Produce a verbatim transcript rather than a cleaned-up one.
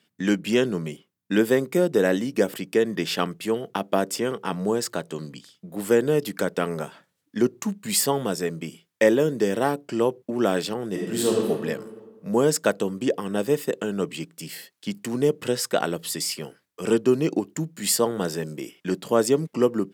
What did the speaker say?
Le bien nommé. Le vainqueur de la Ligue africaine des champions appartient à Moïse Katumbi, gouverneur du Katanga. Le tout-puissant Mazembe est l'un des rares clubs où l'argent n'est plus un problème. Moïse Katumbi en avait fait un objectif qui tournait presque à l'obsession. Redonner au tout-puissant Mazembe, le troisième club le